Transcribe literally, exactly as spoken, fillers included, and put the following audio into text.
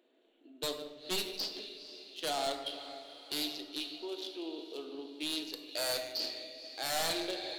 The fixed charge is equals to rupees X and